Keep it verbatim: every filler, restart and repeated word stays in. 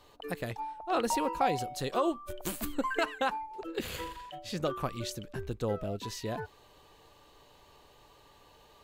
Okay. Oh, let's see what Kai's up to. Oh! She's not quite used to the doorbell just yet.